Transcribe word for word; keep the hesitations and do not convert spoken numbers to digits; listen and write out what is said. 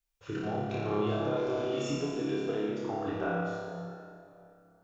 afirmó que no había trato ilícito de los premios completados.